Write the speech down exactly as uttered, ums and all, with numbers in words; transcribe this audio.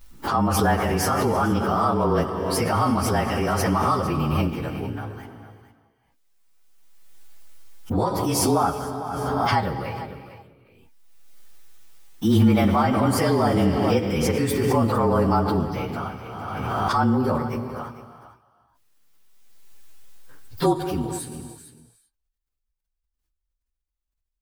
Hammaslääkäri Satu Annika Aallolle sekä hammaslääkäriasema Alvinin henkilökunnalle. What is love? Hathaway. Ihminen vain on sellainen, ettei se pysty kontrolloimaan tunteitaan. Hannu Jortikka. Tutkimus.